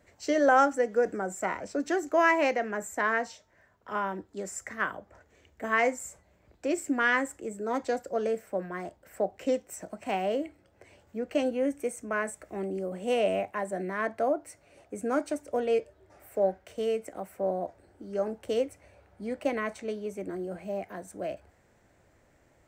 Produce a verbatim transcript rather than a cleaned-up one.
She loves a good massage. So just go ahead and massage um, your scalp. Guys, this mask is not just only for my for kids, okay? You can use this mask on your hair as an adult. It's not just only for kids or for young kids. You can actually use it on your hair as well.